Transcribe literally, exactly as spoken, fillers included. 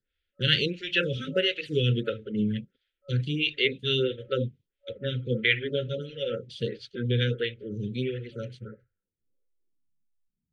है ना, in future वहां पर या किसी और भी कंपनी में, ताकि एक मतलब अपने आप को अपडेट भी करता रहूंगा और स्किल वगैरह तो इम्प्रूव होगी होगी साथ साथ।